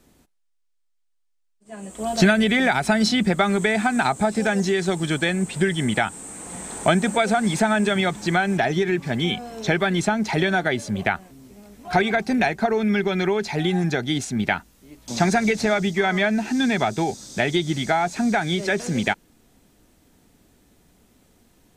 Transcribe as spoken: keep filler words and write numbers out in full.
지난 일 일 아산시 배방읍의 한 아파트 단지에서 구조된 비둘기입니다. 언뜻 봐선 이상한 점이 없지만 날개를 펴니 절반 이상 잘려나가 있습니다. 가위 같은 날카로운 물건으로 잘린 흔적이 있습니다. 정상 개체와 비교하면 한눈에 봐도 날개 길이가 상당히 짧습니다.